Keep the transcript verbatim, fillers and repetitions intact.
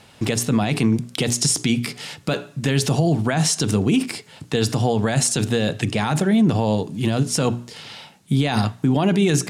gets the mic and gets to speak. But there's the whole rest of the week. There's the whole rest of the the gathering, the whole, you know, so yeah, we want to be as